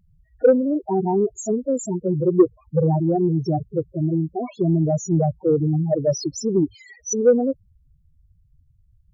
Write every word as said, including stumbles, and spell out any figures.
Kriminal orang santai-santai berebut berlarian mengejar truk pemerintah yang membawa sembako dengan harga subsidi. Sebelum